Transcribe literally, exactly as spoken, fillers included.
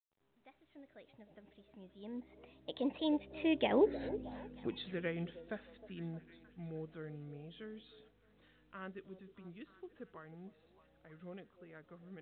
This is from the collection of Dumfries Museums. It contains two gills, which is around fifteen modern measures, and it would have been useful to Burns. Ironically, a government